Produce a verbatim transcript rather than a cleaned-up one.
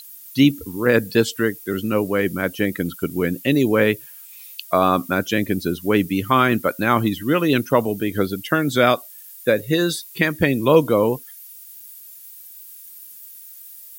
deep red district. There's no way Matt Jenkins could win anyway. Uh, Matt Jenkins is way behind, but now he's really in trouble because it turns out that his campaign logo